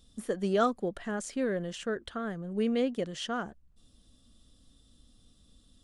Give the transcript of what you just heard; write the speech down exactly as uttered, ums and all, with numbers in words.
that the elk will pass here in a short time and we may get a shot.